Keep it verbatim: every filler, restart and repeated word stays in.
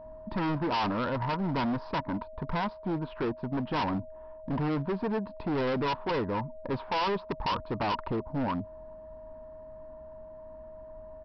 to the honor of having been the second to pass through the Straits of Magellan, and to have visited Tierra del Fuego as far as the parts about Cape Horn.